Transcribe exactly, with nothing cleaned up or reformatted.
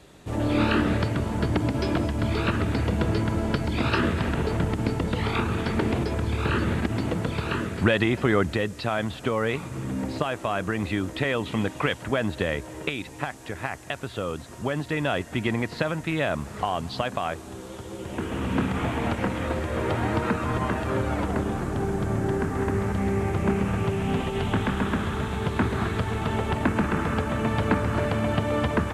Ready for your dead time story? Sci-Fi brings you Tales from the Crypt Wednesday. Eight hack-to-hack episodes Wednesday night beginning at seven p m on Sci-Fi.